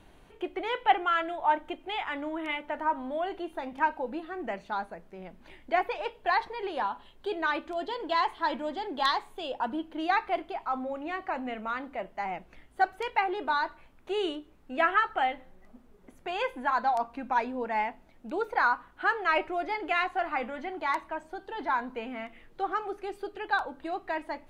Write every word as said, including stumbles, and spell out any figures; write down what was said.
कितने परमाणु और कितने अणु हैं तथा मोल की संख्या को भी हम दर्शा सकते हैं। जैसे एक प्रश्न लिया कि नाइट्रोजन गैस हाइड्रोजन गैस से अभिक्रिया करके अमोनिया का निर्माण करता है। सबसे पहली बात कि यहाँ पर स्पेस ज़्यादा ऑक्यूपाई हो रहा है। दूसरा, हम नाइट्रोजन गैस और हाइड्रोजन गैस का सूत्र जानते हैं, तो हम उसके सूत्र का उपयोग कर सकते